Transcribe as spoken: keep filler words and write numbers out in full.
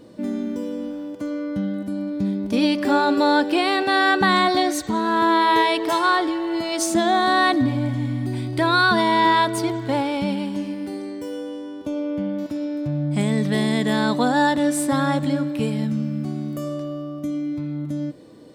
Det kommer gennem alle spræk og lysene, der er tilbage. Alt hvad der rørte sig blev gemt.